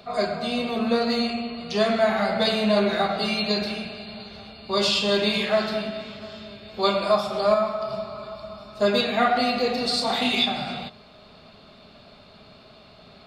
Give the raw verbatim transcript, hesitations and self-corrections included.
الدين الذي جمع بين العقيدة والشريعة والأخلاق فبالعقيدة الصحيحة